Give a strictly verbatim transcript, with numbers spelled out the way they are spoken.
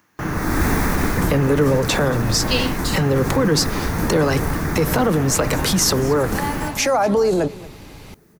in literal terms. And the reporters, they're like, they thought of him as like a piece of work. Sure, I believe in the